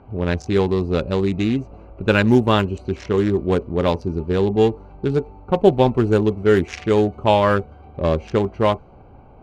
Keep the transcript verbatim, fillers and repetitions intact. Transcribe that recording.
when I see all those uh, L E Ds. But then I move on just to show you what, what else is available. There's a couple bumpers that look very show car, uh, show truck.